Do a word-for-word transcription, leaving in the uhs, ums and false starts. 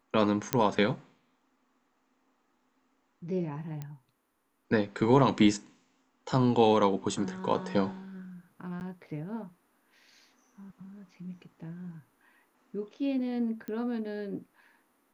라는 프로 아세요? 네, 알아요. 네, 그거랑 비슷한 거라고 보시면 될 것 같아요. 아, 아, 그래요? 아, 재밌겠다. 여기에는 그러면은